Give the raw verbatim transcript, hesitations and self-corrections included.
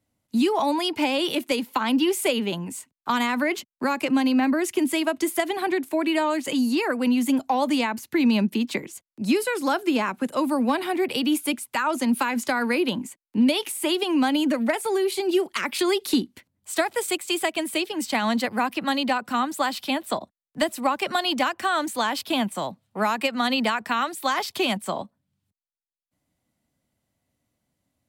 You only pay if they find you savings. On average, Rocket Money members can save up to seven hundred forty dollars a year when using all the app's premium features. Users love the app with over one hundred eighty-six thousand five-star ratings. Make saving money the resolution you actually keep. Start the sixty-second savings challenge at rocketmoney.com slash cancel. That's rocketmoney.com slash cancel. rocketmoney.com slash cancel.